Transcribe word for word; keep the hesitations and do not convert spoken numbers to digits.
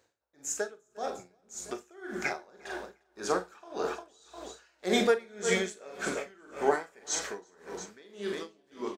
Instead of buttons, the third palette is our colors. Anybody who's used a computer graphics program, many of them will do a